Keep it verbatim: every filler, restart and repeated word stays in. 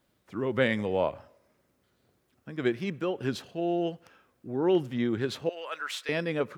through obeying the law. Think of it. He built his whole worldview, his whole understanding of